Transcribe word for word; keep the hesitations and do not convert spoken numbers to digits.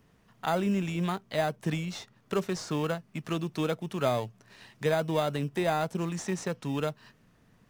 Aline Lima é atriz, professora e produtora cultural, graduada em teatro, licenciatura